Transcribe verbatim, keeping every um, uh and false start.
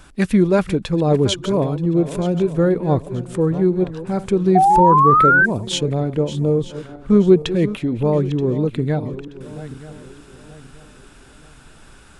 If you left it till I was gone, you would find it very awkward, for you would have to leave Thornwick at once, and I don't know who would take you while you were looking out.